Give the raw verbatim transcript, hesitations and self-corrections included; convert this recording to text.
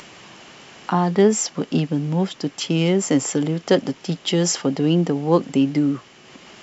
Others were even moved to tears and saluted the teachers for doing the work they do